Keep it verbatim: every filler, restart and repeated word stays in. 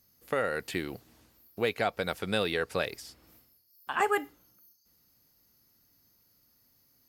prefer to wake up in a familiar place. I would...